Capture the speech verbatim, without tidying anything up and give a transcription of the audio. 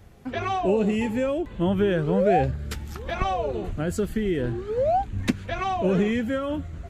Errou! Horrível. Vamos ver, vamos ver. Errou! Vai, Sofia. Errou! Horrível.